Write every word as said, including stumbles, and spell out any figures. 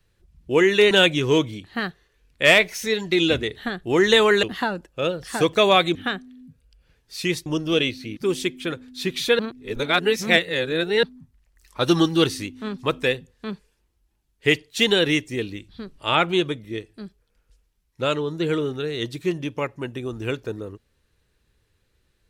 ಒಳ್ಳೆನಾಗಿ ಹೋಗಿ ಆಕ್ಸಿಡೆಂಟ್ ಇಲ್ಲದೆ ಒಳ್ಳೆ ಒಳ್ಳೆ ಸುಖವಾಗಿ ಮುಂದುವರಿಸಿ ಶಿಕ್ಷಣ ಶಿಕ್ಷಣ ಅದು ಮುಂದುವರಿಸಿ ಮತ್ತೆ ಹೆಚ್ಚಿನ ರೀತಿಯಲ್ಲಿ ಆರ್ಮಿಯ ಬಗ್ಗೆ ನಾನು ಒಂದು ಹೇಳೋದಂದ್ರೆ ಎಜುಕೇಶನ್ ಡಿಪಾರ್ಟ್ಮೆಂಟಿಗೆ ಒಂದು ಹೇಳ್ತೇನೆ ನಾನು.